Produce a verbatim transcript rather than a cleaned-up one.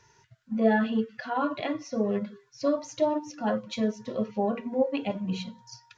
There he carved and sold soapstone sculptures to afford movie admissions.